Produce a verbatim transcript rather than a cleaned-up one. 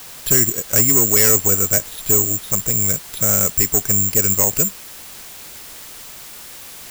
So are you aware of whether that's still something that uh, people can get involved in?